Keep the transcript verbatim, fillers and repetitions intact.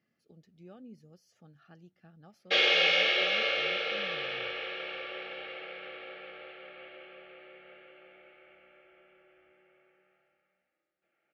und Dionysos von Halikarnassos.